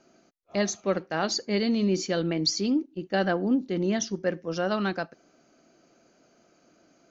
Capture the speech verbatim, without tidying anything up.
Els portals eren inicialment cinc i cada un tenia superposada una capella.